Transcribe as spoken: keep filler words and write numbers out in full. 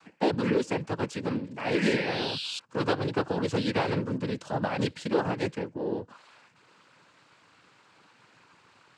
물류센터가 지금 난리예요. 그러다 보니까 거기서 일하는 분들이 더 많이 필요하게 되고